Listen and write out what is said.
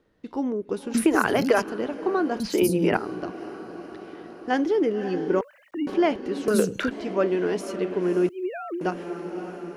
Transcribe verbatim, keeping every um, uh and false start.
E comunque sul finale è grazie alle raccomandazioni di Miranda. L'Andrea del libro riflette sul tutti vogliono essere come noi di Miranda